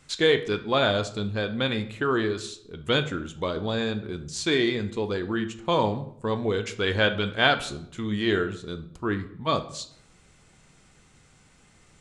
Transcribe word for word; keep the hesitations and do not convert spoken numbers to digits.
escaped at last and had many curious adventures by land and sea until they reached home, from which they had been absent two years and three months.